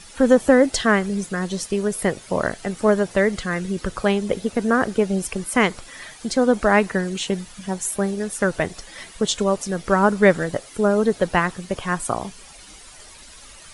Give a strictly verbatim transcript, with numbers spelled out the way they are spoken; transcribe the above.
For the third time his majesty was sent for, and for the third time he proclaimed that he could not give his consent until the bridegroom should have slain a serpent, which dwelt in a broad river that flowed at the back of the castle.